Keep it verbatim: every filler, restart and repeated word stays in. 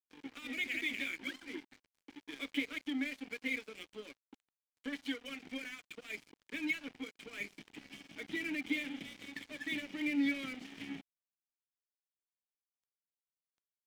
I'm ready to be done. You'll see. Okay, like your mashed potatoes on the floor. First you one foot out twice, then the other foot twice. Again and again. Okay, now bring in the arms.